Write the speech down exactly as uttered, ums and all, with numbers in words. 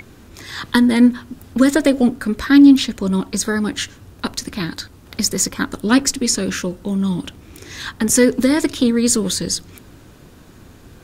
And then whether they want companionship or not is very much up to the cat. Is this a cat that likes to be social or not? And so they're the key resources.